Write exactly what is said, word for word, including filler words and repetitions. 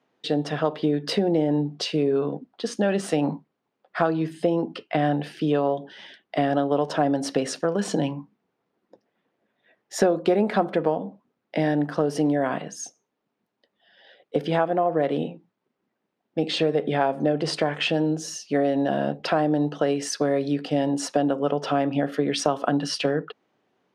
to help you tune in to just noticing how you think and feel, and a little time and space for listening. So getting comfortable and closing your eyes. If you haven't already, make sure that you have no distractions. You're in a time and place where you can spend a little time here for yourself undisturbed.